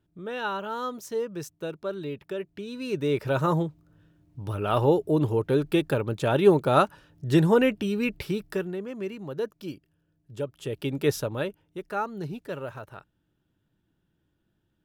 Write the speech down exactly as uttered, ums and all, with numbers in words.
मैं आराम से बिस्तर पर लेटकर टीवी देख रहा हूँ। भला हो उन होटल के कर्मचारियों का जिन्होंने टीवी ठीक करने में मेरी मदद की जब चेक इन के समय यह काम नहीं कर रहा था।